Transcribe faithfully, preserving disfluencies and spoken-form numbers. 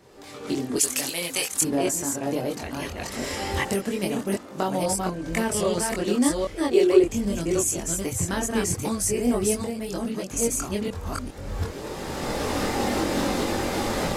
Lingüísticamente diversa radio de Traniata. Pero primero vamos con Carlos Colina y el boletín de noticias de este martes once de noviembre de dos mil veinticinco.